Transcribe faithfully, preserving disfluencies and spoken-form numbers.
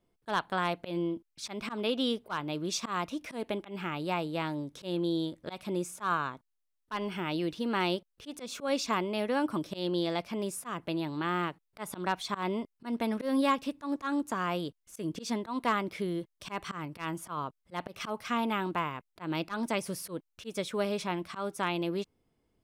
กลับกลายเป็นฉันทำได้ดีกว่าในวิชาที่เคยเป็นปัญหาใหญ่อย่างเคมีและคณิตศาสตร์ปัญหาอยู่ที่ไมค์ที่จะช่วยฉันในเรื่องของเคมีและคณิตศาสตร์เป็นอย่างมากแต่สำหรับฉันมันเป็นเรื่องยากที่ต้องตั้งใจสิ่งที่ฉันต้องการคือแค่ผ่านการสอบและไปเข้าค่ายนางแบบแต่ไมค์ตั้งใจสุดๆที่จะช่วยให้ฉันเข้าใจในวิ